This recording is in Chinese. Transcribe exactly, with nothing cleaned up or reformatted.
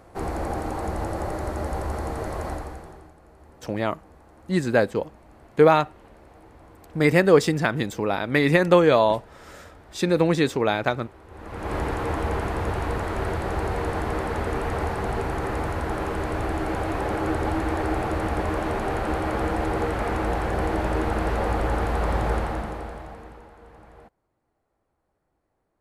重样，一直在做，对吧？每天都有新产品出来，每天都有新的东西出来，它可能